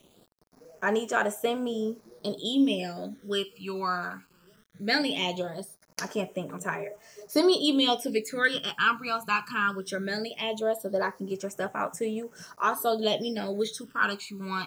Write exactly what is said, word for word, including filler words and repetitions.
I need y'all to send me an email with your mailing address. I can't think. I'm tired. Send me an email to victoria at embryos dot com with your mailing address so that I can get your stuff out to you. Also, let me know which two products you want